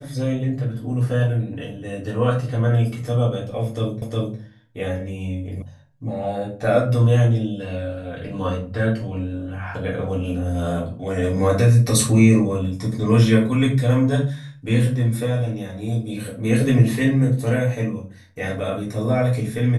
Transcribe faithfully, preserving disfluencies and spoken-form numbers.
زي اللي انت بتقوله فعلا. ال- دلوقتي كمان الكتابة بقت أفضل أفضل، يعني مع التقدم، يعني ال- المعدات والحاجات وال- ومعدات التصوير والتكنولوجيا، كل الكلام ده بيخدم فعلا، يعني ايه بيخ- بيخدم الفيلم بطريقة حلوة. يعني بقى بيطلع لك الفيلم